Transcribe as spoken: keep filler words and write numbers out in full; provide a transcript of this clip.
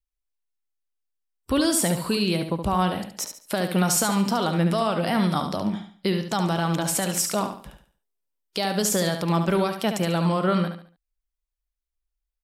Polisen skiljer på paret för att kunna samtala med var och en av dem utan varandras sällskap. Gabe säger att de har bråkat hela morgonen.